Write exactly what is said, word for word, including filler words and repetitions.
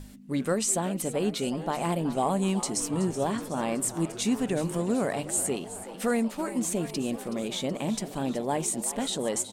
Reverse signs of aging by adding volume to smooth laugh lines with Juvederm Volure X C. For important safety information and to find a licensed specialist,